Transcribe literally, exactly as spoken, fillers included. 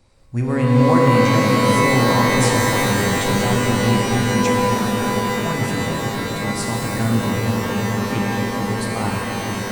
We were in more danger than the patrol officer commanded to evacuate the infantry line out of the cornfield to assault a gunboat that lay more deeply close by.